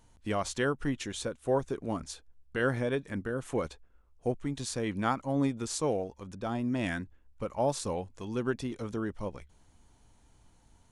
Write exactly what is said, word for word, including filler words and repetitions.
The austere preacher set forth at once, bareheaded and barefoot, hoping to save not only the soul of the dying man, but also the liberty of the Republic.